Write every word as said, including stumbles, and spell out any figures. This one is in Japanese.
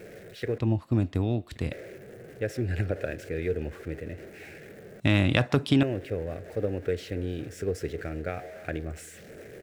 仕事も含めて多くて、休みはなかったんですけど夜も含めてね、えー、やっと昨日今日は子供と一緒に過ごす時間があります。